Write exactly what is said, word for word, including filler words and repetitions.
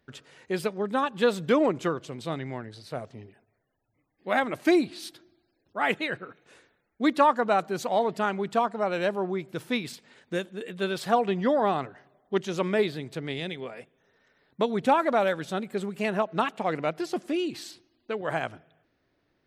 is that we're not just doing church on Sunday mornings at South Union. We're having a feast right here. We talk about this all the time. We talk about it every week, the feast that, that is held in your honor, which is amazing to me anyway. But we talk about it every Sunday because we can't help not talking about it. This is a feast that we're having.